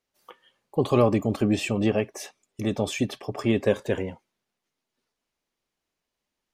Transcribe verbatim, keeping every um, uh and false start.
Contrôleur des contributions directes, il est ensuite propriétaire terrien.